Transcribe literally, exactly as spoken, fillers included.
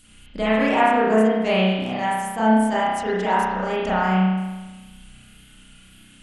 But every effort was in vain, and as the sun set, Sir Jasper lay dying.